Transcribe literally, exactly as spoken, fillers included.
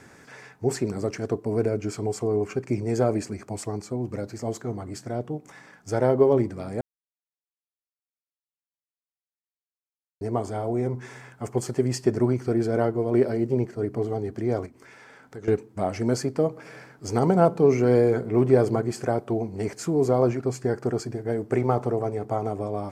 Musím na začiatok povedať, že som oslovil všetkých nezávislých poslancov z bratislavského magistrátu. Zareagovali dvaja. Nemá záujem a v podstate vy ste druhí, ktorí zareagovali a jediní, ktorí pozvanie prijali. Takže vážime si to. Znamená to, že ľudia z magistrátu nechcú o záležitostiach, ktoré si týkajú primátorovania pána Vala,